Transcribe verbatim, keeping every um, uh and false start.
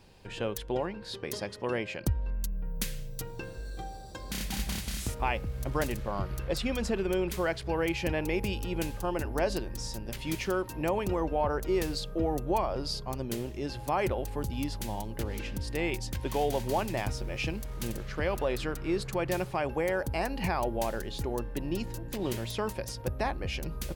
So exploring space exploration. Hi, I'm Brendan Byrne. As humans head to the moon for exploration and maybe even permanent residence in the future, knowing where water is or was on the moon is vital for these long-duration stays. The goal of one NASA mission, Lunar Trailblazer, is to identify where and how water is stored beneath the lunar surface. But that mission